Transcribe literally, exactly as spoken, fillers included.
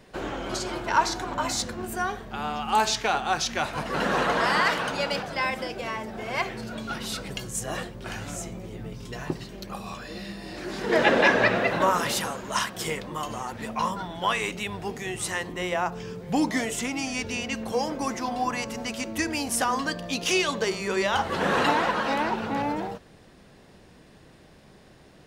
Şerife aşkım aşkımıza. Aa, aşka aşka. Ha, yemekler de geldi. Aşkınıza gelsin yemekler. Oy. Maşallah Kemal abi, amma yedim bugün sende ya. Bugün senin yediğini Kongo Cumhuriyeti'ndeki tüm insanlık iki yılda yiyor ya.